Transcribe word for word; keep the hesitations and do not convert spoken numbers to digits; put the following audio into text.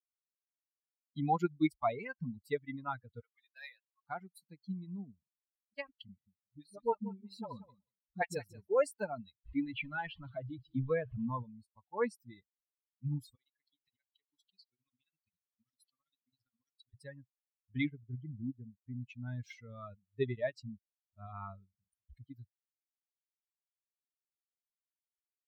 И, может быть, поэтому те времена, которые были до этого, кажутся такими, ну, яркими, беззаботными, веселыми. Хотя, с другой стороны, ты начинаешь находить и в этом новом неспокойствии, ну, свои какие-то яркие куски, свои моменты. Может, становится, не знаю, может, тебя тянет ближе к другим людям, ты начинаешь а, доверять им, а, какие-то